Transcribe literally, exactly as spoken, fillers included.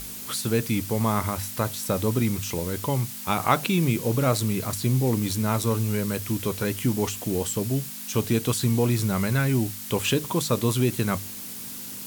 Svätý pomáha stať sa dobrým človekom? A akými obrazmi a symbolmi znázorňujeme túto tretiu božskú osobu? Čo tieto symboly znamenajú? To všetko sa dozviete na